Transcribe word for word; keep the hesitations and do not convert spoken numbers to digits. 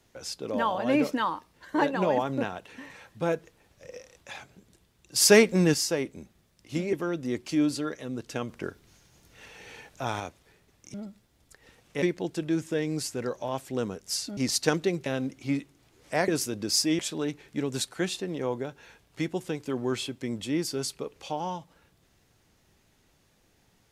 at all. No, and he's not. I know no, him. I'm not. But uh, Satan is Satan. He heard the accuser and the tempter. Uh, mm. People to do things that are off limits. Mm. He's tempting, and he acts as the deceiver. Actually, you know, this Christian yoga, people think they're worshiping Jesus, but Paul